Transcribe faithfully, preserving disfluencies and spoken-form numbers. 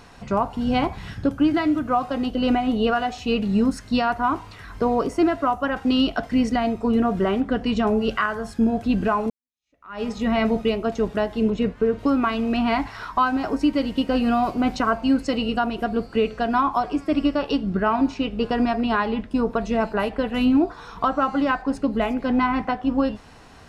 Draw की है। तो क्रीज लाइन को ड्रॉ करने के लिए मैंने ये वाला शेड यूज़ किया था। तो इससे मैं प्रॉपर अपनी क्रीज लाइन को यू नो ब्लेंड करती जाऊंगी as a smoky brown eyes जो है वो प्रियंका चोपड़ा की मुझे बिल्कुल माइंड में है और मैं उसी तरीके का यू you नो know, मैं चाहती हूँ उस तरीके का मेकअप लुक क्रिएट करना और इस तरीके का एक ब्राउन शेड लेकर मैं अपनी आईलिड के ऊपर जो है अप्लाई कर रही हूँ और प्रॉपर्ली आपको इसको ब्लेंड करना है ताकि वो एक